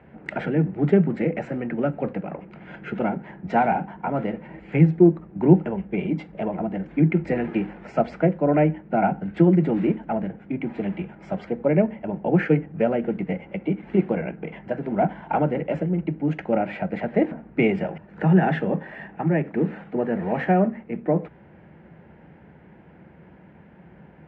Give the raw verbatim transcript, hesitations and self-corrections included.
আসলে বুঝে বুঝে অ্যাসাইনমেন্টগুলো করতে পারো। সুতরাং যারা আমাদের ফেসবুক গ্রুপ এবং পেজ এবং আমাদের ইউটিউব চ্যানেলটি সাবস্ক্রাইব করো নাই তারা জলদি জলদি আমাদের ইউটিউব চ্যানেলটি সাবস্ক্রাইব করে নাও এবং অবশ্যই বেল আইকনটিতে একটি ক্লিক করে রাখবে যাতে তোমরা আমাদের অ্যাসাইনমেন্টটি পোস্ট করার সাথে সাথে পেয়ে যাও। তাহলে আসো আমরা একটু তোমাদের রসায়ন এই